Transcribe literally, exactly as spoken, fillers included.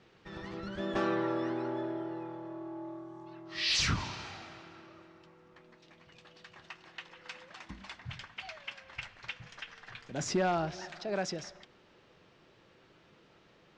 Gracias, muchas gracias.